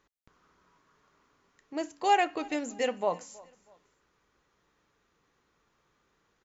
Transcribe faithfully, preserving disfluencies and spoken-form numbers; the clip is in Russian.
мы скоро купим sberbox